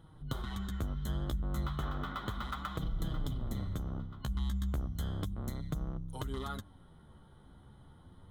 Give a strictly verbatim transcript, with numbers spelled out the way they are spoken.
Oriolan